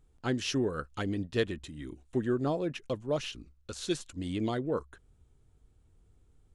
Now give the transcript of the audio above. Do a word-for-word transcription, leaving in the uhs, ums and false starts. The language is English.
I'm sure I'm indebted to you for your knowledge of Russian. Assist me in my work.